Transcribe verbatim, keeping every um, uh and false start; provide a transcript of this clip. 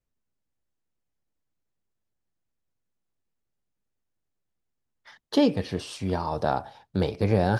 这个是需要的。每个人